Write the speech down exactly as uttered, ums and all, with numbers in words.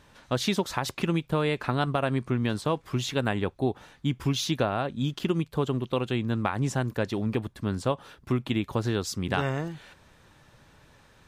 시속 사십 킬로미터의 강한 바람이 불면서 불씨가 날렸고 이 불씨가 이 킬로미터 정도 떨어져 있는 만이산까지 옮겨 붙으면서 불길이 거세졌습니다. 네.